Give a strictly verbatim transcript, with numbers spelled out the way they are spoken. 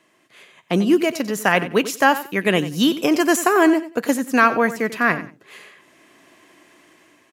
And you get to decide which stuff you're going to yeet into the sun because it's not worth your time.